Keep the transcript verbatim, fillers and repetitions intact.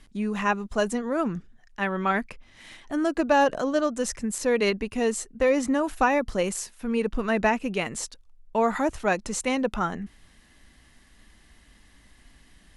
"You have a pleasant room," I remark, and look about a little disconcerted because there is no fireplace for me to put my back against, or hearthrug to stand upon.